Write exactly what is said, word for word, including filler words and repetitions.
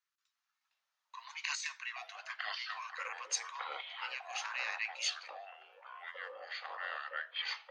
Komunikazio pribatu eta publikoa harrapatzeko mailako sarea eraiki zuten.